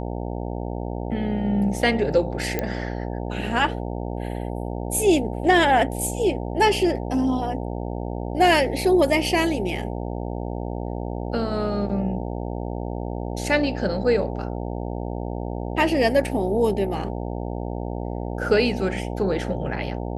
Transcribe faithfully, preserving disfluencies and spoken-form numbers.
嗯，三者都不是。啊，既那既那是呃，那生活在山里面，嗯，山里可能会有吧，它是人的宠物，对吗？可以做作为宠物来养。